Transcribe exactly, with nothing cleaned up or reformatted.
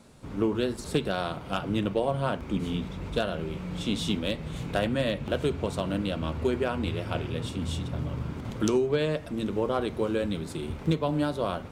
လိုတဲ့စိတ်ဓာတ်အမြင်တော်ထားတူညီကြတာတွေရှိရှိမယ်ဒါပေမဲ့လက်တွေ့ဖော်ဆောင်တဲ့နေရာမှာကွဲပြားနေတဲ့ဟာတွေလည်းရှိရှိကြမှာဘလို့ပဲအမြင်တော်ထားတွေကွဲလွဲနေပါစေနှစ်ပေါင်းများစွာ